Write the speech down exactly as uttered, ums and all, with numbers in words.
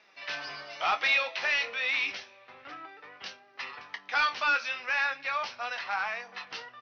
I'll be your king bee, come buzzing round your honey hive.